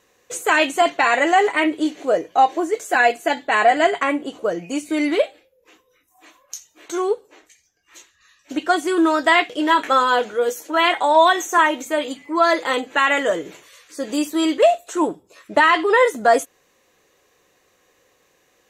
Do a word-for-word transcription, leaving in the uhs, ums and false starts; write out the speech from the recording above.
Sides are parallel and equal. Opposite sides are parallel and equal. This will be true. Because you know that in a uh, square all sides are equal and parallel. So this will be true. Diagonals by